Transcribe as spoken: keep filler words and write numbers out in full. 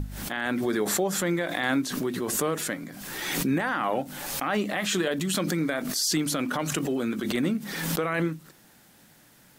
and with your fourth finger and with your third finger. Now, I actually, I do something that seems uncomfortable in the beginning, but I'm